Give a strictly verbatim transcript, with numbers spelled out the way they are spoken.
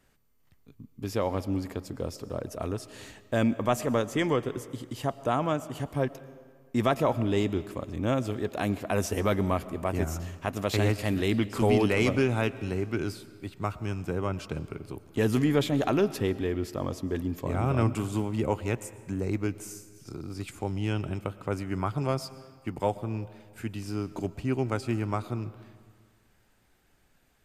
Bist ja auch als Musiker zu Gast oder als alles. Ähm, was ich aber erzählen wollte, ist, ich, ich habe damals, ich habe halt, ihr wart ja auch ein Label quasi, ne? Also ihr habt eigentlich alles selber gemacht, ihr wart ja. jetzt, hattet wahrscheinlich ja, keinen Label-Code. So wie Label halt ein Label ist, ich mache mir selber einen Stempel. So. Ja, so wie wahrscheinlich alle Tape-Labels damals in Berlin vor allem. Ja, ne, und so wie auch jetzt Labels sich formieren, einfach quasi, wir machen was, wir brauchen für diese Gruppierung, was wir hier machen,